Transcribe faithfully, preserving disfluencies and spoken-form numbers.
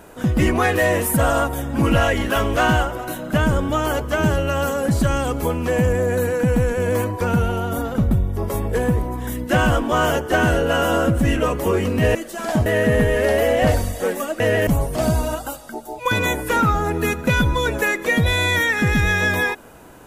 Imwelesa mula ilanga tamatala japoneka eh, tamatala filopoine eh, eh.